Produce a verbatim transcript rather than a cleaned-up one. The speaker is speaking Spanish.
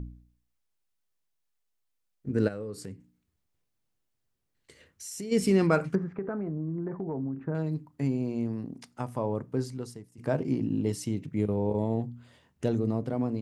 de la doce. Sí, sin embargo, pues es que también le jugó mucho en- em, a favor pues los safety car y le sirvió de alguna otra manera